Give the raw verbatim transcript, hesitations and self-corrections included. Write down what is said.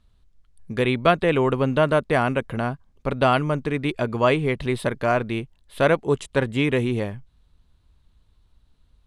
ਗ਼ਰੀਬਾਂ ਤੇ ਲੋੜਵੰਦਾਂ ਦਾ ਧਿਆਨ ਰੱਖਣਾ ਪ੍ਰਧਾਨ ਮੰਤਰੀ ਦੀ ਅਗਵਾਈ ਹੇਠਲੀ ਸਰਕਾਰ ਦੀ ਸਰਬਉੱਚ ਤਰਜੀਹ ਰਹੀ ਹੈ।